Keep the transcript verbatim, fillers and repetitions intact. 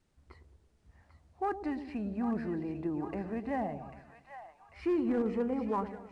What does she usually do every day? She usually washes